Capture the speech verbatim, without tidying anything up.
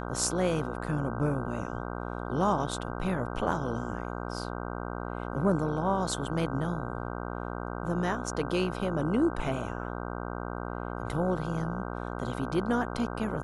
the slave of Colonel Burwell, lost a pair of plow lines. And when the loss was made known, the master gave him a new pair and told him that if he did not take care of